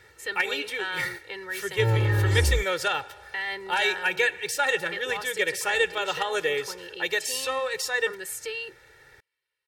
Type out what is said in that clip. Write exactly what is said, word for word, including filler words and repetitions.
simply. I need you, um, in recent forgive me years. for mixing those up. And, um, I, I get excited, I really do get excited by the holidays. I get so excited. From the state